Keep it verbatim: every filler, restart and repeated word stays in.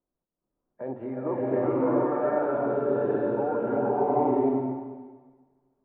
And he looked at him.